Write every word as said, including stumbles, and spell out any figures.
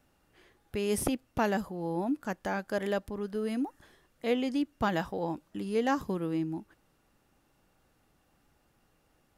பேசி பழகுவோம் කතා කරලා පුරුදු වෙමු எழுதி பழகுவோம் ලියලා හුරු වෙමු